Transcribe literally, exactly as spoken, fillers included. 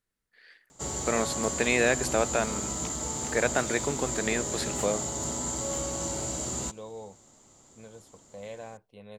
Pero no, no tenía idea que estaba tan, que era tan rico en contenido, pues el juego. Y luego tiene resortera, tiene